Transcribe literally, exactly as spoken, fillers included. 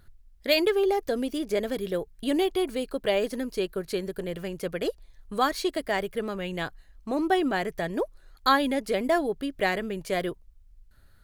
రెండువేల తొమ్మిది జనవరిలో యునైటెడ్ వేకు ప్రయోజనం చేకూర్చేందుకు నిర్వహించబడే వార్షిక కార్యక్రమం అయిన ముంబై మారథాన్ను ఆయన జెండా ఊపి ప్రారంభించారు.